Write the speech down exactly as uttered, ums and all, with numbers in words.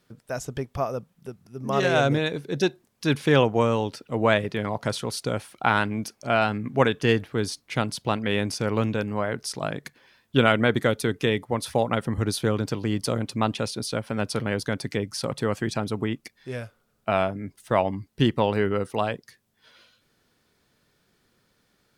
that's a big part of the, the, the money. Yeah, I mean, it, it did, did feel a world away doing orchestral stuff. And um, what it did was transplant me into London, where it's like, you know, I'd maybe go to a gig once a fortnight from Huddersfield into Leeds or into Manchester and stuff. And then suddenly I was going to gigs sort of two or three times a week. Yeah. Um, from people who have like,